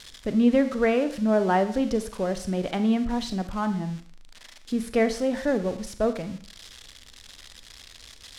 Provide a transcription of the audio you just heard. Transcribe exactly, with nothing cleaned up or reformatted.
But neither grave nor lively discourse made any impression upon him. He scarcely heard what was spoken.